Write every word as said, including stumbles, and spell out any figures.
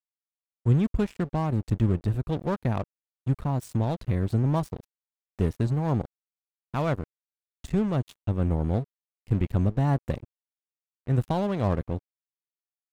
When you push your body to do a difficult workout, you cause small tears in the muscles. This is normal. However, too much of a normal can become a bad thing. In the following article,